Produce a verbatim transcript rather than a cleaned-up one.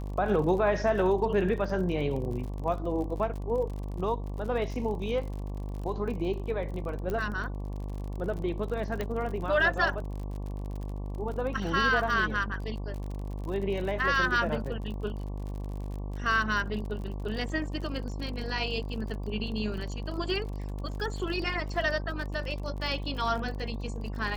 पर लोगों का ऐसा है, लोगों को फिर भी पसंद नहीं आई वो मूवी, बहुत लोगों को। पर वो लोग मतलब ऐसी मूवी है वो थोड़ी देख के बैठनी पड़ती, मतलब मतलब देखो तो ऐसा देखो थोड़ा दिमाग लगाओ, वो मतलब एक मूवी की तरह नहीं है, बिल्कुल वो एक रियल लाइफ लेसन की तरह है। बिल्कुल बिल्कुल हाँ हाँ बिल्कुल बिल्कुल लेसन्स भी तो उसमें मिल रहा है कि मतलब ग्रीडी नहीं होना चाहिए। तो मुझे उसका स्टोरी लाइन अच्छा लगा था, मतलब एक होता है कि नॉर्मल तरीके से दिखाना